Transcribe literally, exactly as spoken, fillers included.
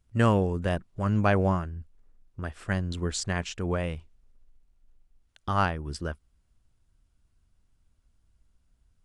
Know that one by one my friends were snatched away. I was left